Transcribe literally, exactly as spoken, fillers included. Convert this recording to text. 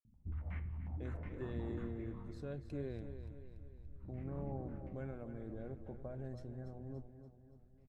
Este, tú sabes que uno, bueno, la mayoría de los papás le enseñan a uno